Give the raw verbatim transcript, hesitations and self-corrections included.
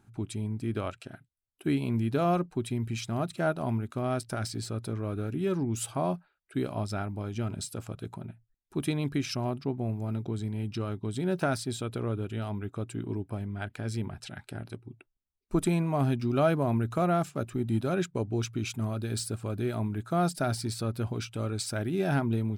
پوتین دیدار کرد. توی این دیدار پوتین پیشنهاد کرد آمریکا از تأسیسات راداری روس‌ها توی آذربایجان استفاده کنه. پوتین این پیشنهاد رو به عنوان گزینه جایگزین تأسیسات راداری آمریکا توی اروپای مرکزی مطرح کرده بود. پوتین ماه جولای به آمریکا رفت و توی دیدارش با بوش پیشنهاد استفاده آمریکا از تأسیسات هشدار سریع حمله